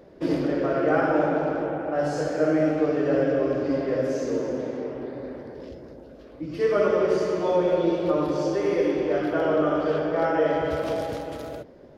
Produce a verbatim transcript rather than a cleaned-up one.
Ci prepariamo al sacramento della riconciliazione. Dicevano questi uomini austeri che andavano a cercare